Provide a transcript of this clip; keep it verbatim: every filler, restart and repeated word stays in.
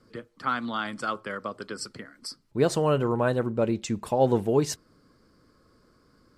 timelines out there about the disappearance. We also wanted to remind everybody to call the voice